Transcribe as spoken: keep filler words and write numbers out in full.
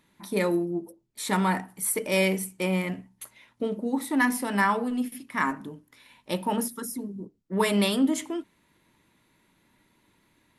que é o chama é, é Concurso Nacional Unificado. É como se fosse o, o Enem dos concursos.